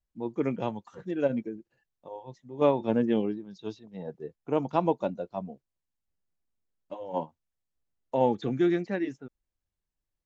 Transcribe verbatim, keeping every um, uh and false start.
뭐 그런 거 하면 큰일 나니까 어, 혹시 누가 하고 가는지 모르지만 조심해야 돼. 그러면 감옥 간다, 감옥. 어, 어, 종교 경찰이 있어.